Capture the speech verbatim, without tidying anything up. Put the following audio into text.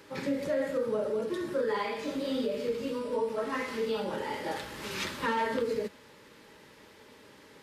这这次我我这次来春天也是金龙活佛他指点我来的，他就是。